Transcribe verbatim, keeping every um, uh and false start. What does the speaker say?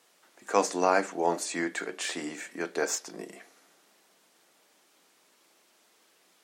because life wants you to achieve your destiny.